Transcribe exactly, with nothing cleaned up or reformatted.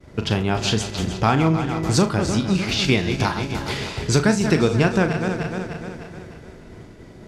Życzenia wszystkim paniom z okazji ich święta. Z okazji tego dnia tak...